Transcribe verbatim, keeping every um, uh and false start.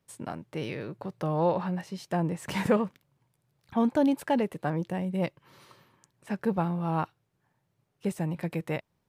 なんていうことをお話ししたんですけど、本当に疲れてたみたいで、昨晩は今朝にかけて